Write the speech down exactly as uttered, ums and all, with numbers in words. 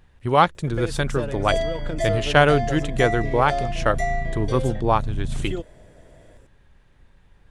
He walked into the center of the light, and his shadow drew together black and sharp to a little blot at his feet.